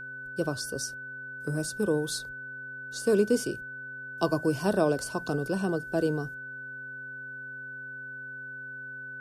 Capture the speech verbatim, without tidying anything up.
ja vastas: ühes büroos. see oli tõsi, aga kui härra oleks hakanud lähemalt pärima,